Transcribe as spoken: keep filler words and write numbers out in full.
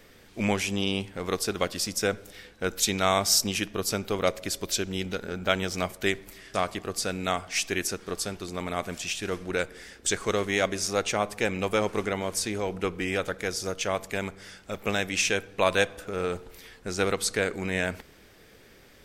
umožní v roce dva tisíce třináct snížit procento vratky spotřební daně z nafty padesát procent na čtyřicet procent, to znamená, ten příští rok bude přechodový, aby s začátkem nového programovacího období a také s začátkem plné výše plateb z Evropské unie